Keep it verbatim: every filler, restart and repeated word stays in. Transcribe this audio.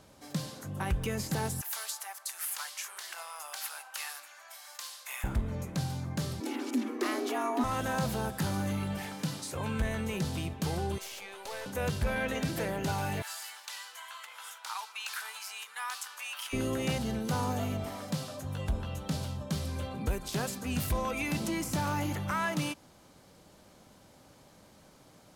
I guess that's the first step to find true love again. Yeah. And you're one of a kind. So many people wish you were the girl in their lives. I'll be crazy not to be queuing in line. But just before you decide, I need